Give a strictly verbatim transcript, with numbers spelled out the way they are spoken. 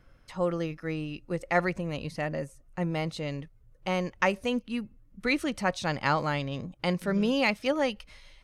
totally agree with everything that you said, as I mentioned. And I think you briefly touched on outlining. And for mm-hmm. me, I feel like